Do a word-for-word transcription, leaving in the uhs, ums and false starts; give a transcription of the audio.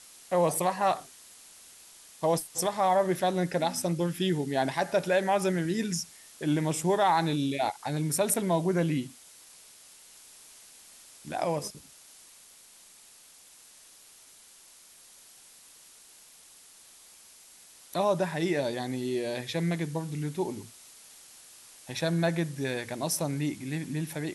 هو الصراحة هو الصراحة عربي فعلا كان أحسن دور فيهم، يعني حتى تلاقي معظم الريلز اللي مشهورة عن ال... عن المسلسل موجودة ليه. لا هو الص- اه ده حقيقة، يعني هشام ماجد برضه اللي تقله. هشام ماجد كان أصلا ليه ليه ليه الفريق